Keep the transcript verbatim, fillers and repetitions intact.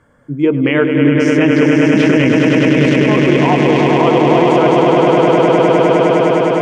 The American Central featuring